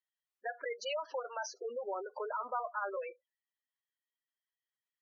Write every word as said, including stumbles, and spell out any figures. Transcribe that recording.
La preĝejo formas unuon kun ambaŭ aloj.